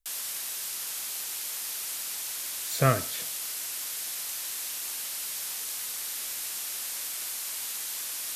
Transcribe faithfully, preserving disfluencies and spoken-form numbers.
cinq,